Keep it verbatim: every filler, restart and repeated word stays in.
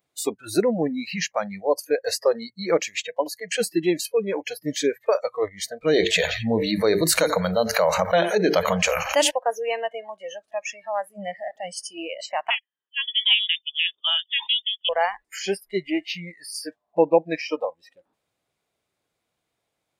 osób z Rumunii, Hiszpanii, Łotwy, Estonii i oczywiście Polski przez tydzień wspólnie uczestniczy w proekologicznym projekcie, mówi wojewódzka komendantka O H P Edyta Koncior. Też pokazujemy tej młodzieży, która przyjechała z innych części świata. Wszystkie dzieci z podobnych środowisk.